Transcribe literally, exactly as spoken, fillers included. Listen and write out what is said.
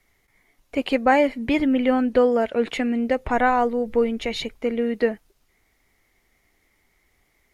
Текебаев бир миллион доллар өлчөмүндө пара алуу боюнча шектелүүдө.